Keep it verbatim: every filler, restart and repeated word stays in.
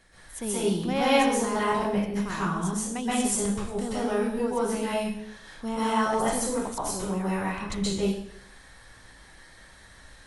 See, Wales allowed him in the class. Mason, poor fellow, who was he? Well, a sort of hospital where I happened to be.